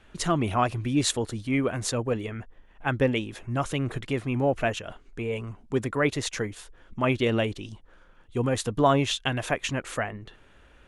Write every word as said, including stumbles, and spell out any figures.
Tell me how I can be useful to you and Sir William, and believe nothing could give me more pleasure, being, with the greatest truth, my dear lady, your most obliged and affectionate friend,